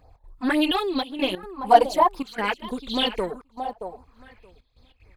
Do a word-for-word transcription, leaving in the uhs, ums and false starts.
महिनोन महिने वरच्या खिशात घुटमळतो.